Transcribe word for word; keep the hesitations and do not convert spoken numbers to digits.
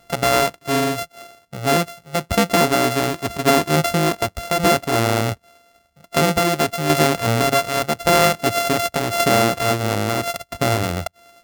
about is what the people are using. If you go into a public land, anybody that's using a mobile avatar is just going to show on the map pane.